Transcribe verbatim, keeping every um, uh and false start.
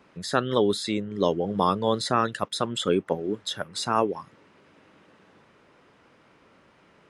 新路線來往馬鞍山及深水埗長沙灣